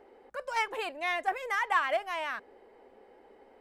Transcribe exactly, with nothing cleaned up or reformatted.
ก็ตัวเองผิดไงจะพี่น้าด่าได้ไงอ่ะ